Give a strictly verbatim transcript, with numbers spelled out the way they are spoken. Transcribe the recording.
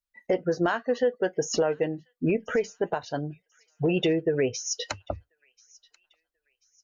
It was marketed with the slogan, "You press the button, we do the rest".